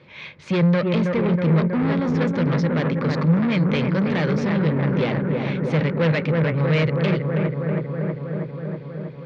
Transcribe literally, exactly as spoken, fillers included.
siendo este último uno de los trastornos hepáticos comúnmente encontrados a nivel mundial. Se recuerda que promover el